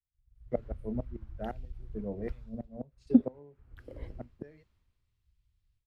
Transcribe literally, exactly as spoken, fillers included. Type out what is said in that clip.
plataformas digitales, te lo ves en una noche, todo. Antes